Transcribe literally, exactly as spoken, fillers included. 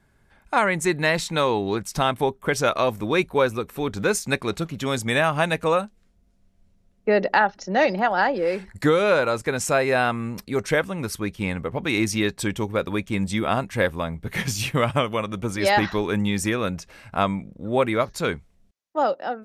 R N Z National, it's time for Critter of the Week. Always look forward to this. Nicola Tuki joins me now. Hi, Nicola. Good afternoon. How are you? Good. I was going to say um, you're travelling this weekend, but probably easier to talk about the weekends you aren't travelling because you are one of the busiest yeah. people in New Zealand. Um, what are you up to? Well, I've